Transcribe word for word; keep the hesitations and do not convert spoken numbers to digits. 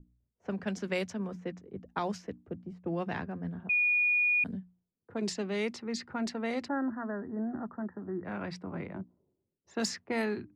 som konservator må sætte et afsæt på de store værker, man har haft. Konservator, hvis konservatoren har været inde og konservere og restaurere, så skal